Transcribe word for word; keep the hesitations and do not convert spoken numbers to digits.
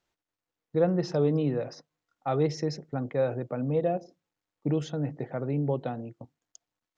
Grandes avenidas, a veces flanqueadas de palmeras, cruzan este jardín botánico.